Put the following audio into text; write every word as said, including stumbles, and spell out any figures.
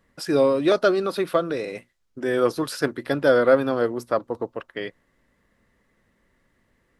ácido. Yo también no soy fan de, de los dulces en picante, la verdad a mí no me gusta tampoco porque